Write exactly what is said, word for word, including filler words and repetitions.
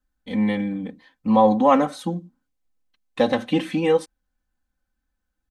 ان الموضوع نفسه كتفكير فيه